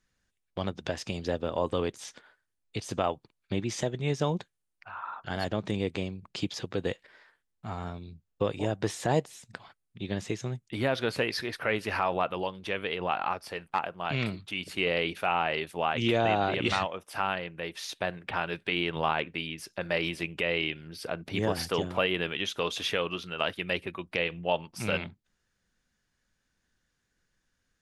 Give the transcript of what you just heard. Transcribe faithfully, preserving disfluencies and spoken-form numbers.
one of the best games ever, although it's it's about maybe seven years old, Ah, and I don't think a game keeps up with it. Um, but yeah, well, besides, go on, you gonna say something? yeah, I was gonna say it's it's crazy how like the longevity, like I'd say that in like Mm. G T A five, like the Yeah, the yeah, amount of time they've spent kind of being like these amazing games and people are yeah, still yeah. playing them. It just goes to show, doesn't it? Like you make a good game once, then Mm.